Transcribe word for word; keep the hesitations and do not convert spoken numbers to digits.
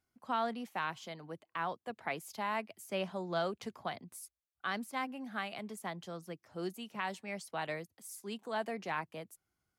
Quality fashion without the price tag. Say hello to Quince. I'm snagging high-end essentials like cozy cashmere sweaters, sleek leather jackets,